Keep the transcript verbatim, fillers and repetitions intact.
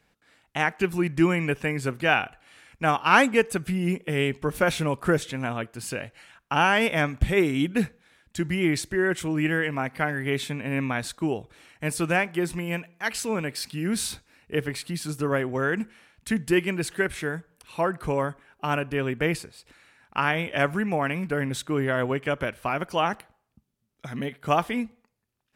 actively doing the things of God. Now, I get to be a professional Christian, I like to say. I am paid to be a spiritual leader in my congregation and in my school. And so that gives me an excellent excuse, if excuse is the right word, to dig into Scripture hardcore on a daily basis. I, every morning during the school year, I wake up at five o'clock, I make coffee,